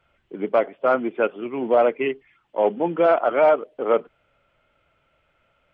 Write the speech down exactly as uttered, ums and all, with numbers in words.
د پاکستان د سیاستونو مبارکي او مونږه هغه رد